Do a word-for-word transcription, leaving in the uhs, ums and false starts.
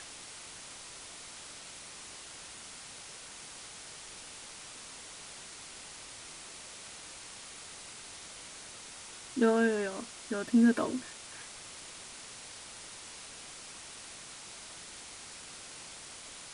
有有有有听得懂。